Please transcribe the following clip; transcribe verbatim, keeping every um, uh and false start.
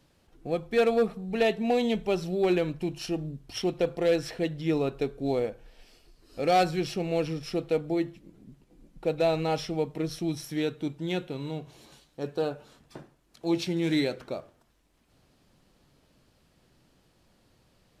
Во-первых, блядь, мы не позволим тут, чтобы что-то происходило такое. Разве что может что-то быть, когда нашего присутствия тут нету, ну, это очень редко.